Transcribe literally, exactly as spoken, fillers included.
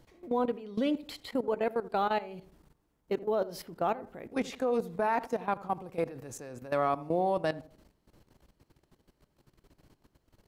want to be linked to whatever guy it was who got her pregnant. Which goes back to how complicated this is. There are more than